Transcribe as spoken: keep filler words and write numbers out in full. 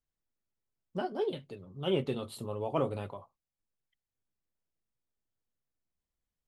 な、何やってんの何やってんのって言ってもわかるわけないか。